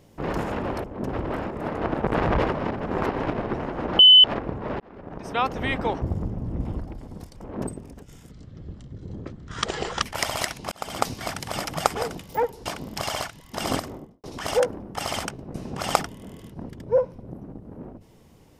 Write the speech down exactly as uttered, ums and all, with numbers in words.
Dismount the vehicle.